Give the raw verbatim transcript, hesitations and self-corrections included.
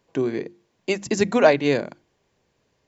to it it's it's a good idea